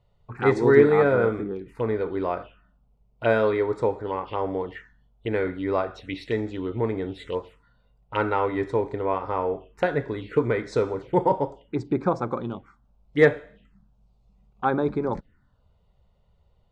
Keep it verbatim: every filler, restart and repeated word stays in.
Okay, it's really um, funny that we like earlier we're talking about how much you know you like to be stingy with money and stuff, and now you're talking about how technically you could make so much more. It's because I've got enough. Yeah, I make enough.